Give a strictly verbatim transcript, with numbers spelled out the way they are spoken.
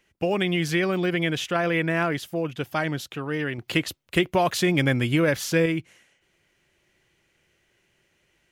Born in New Zealand, living in Australia now, he's forged a famous career in kick- kickboxing and then the U F C.